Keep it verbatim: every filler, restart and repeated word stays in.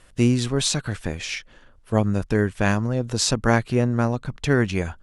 These were suckerfish from the third family of the Sabrachian Malacopterygii,